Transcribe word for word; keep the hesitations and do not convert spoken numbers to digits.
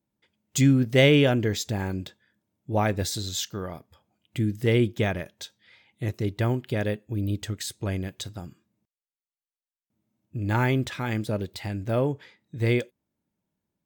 Do they understand why this is a screw up? Do they get it? And if they don't get it, we need to explain it to them. Nine times out of ten, though, they